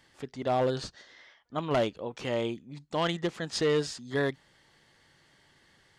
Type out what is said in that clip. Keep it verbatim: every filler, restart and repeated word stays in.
fifty dollars. And I'm like, okay, the only difference is you're